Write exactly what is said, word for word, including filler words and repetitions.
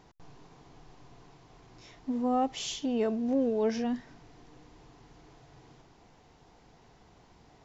вообще боже